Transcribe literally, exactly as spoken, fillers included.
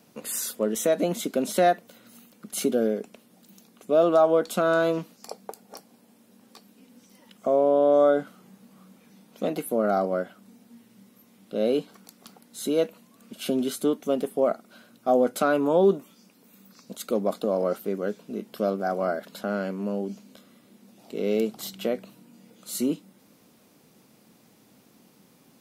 For the settings, you can set it's either twelve hour time or twenty-four hour. Okay, see it? It changes to twenty-four hour time mode. Let's go back to our favorite, the twelve hour time mode. Okay, let's check. See?